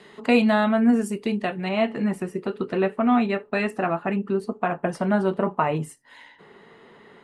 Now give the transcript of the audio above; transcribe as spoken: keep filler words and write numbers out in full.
Ok, nada más necesito internet, necesito tu teléfono y ya puedes trabajar incluso para personas de otro país.